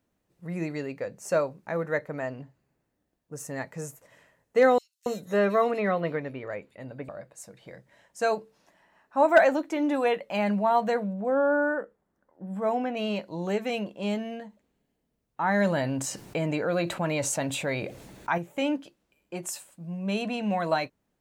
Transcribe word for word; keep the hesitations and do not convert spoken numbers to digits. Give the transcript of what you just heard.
really, really good. So I would recommend listening to that because they're only, the Romani are only going to be right in the big episode here. So, however, I looked into it, and while there were Romani living in Ireland in the early twentieth century, I think it's maybe more like